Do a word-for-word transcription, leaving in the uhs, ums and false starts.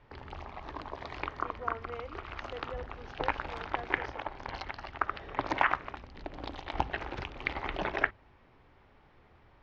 Igualment, seria el procés en el cas de ser.